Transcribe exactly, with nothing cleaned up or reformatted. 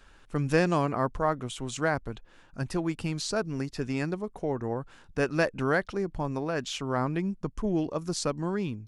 From then on our progress was rapid, until we came suddenly to the end of a corridor that let directly upon the ledge surrounding the pool of the submarine.